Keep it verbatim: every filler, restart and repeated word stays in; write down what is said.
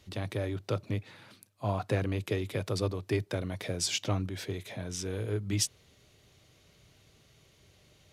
tudják eljuttatni a termékeiket az adott éttermekhez, strandbüfékhez, bizt